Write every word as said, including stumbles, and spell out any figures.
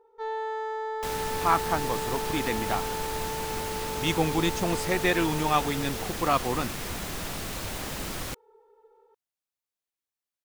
파악한 것으로 풀이됩니다. 미 공군이 총 세 대를 운용하고 있는 코브라볼은